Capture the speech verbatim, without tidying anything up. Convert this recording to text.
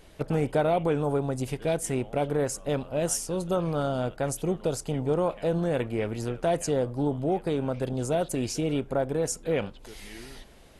Корабль новой модификации «Прогресс МС» создан конструкторским бюро «Энергия» в результате глубокой модернизации серии «Прогресс М».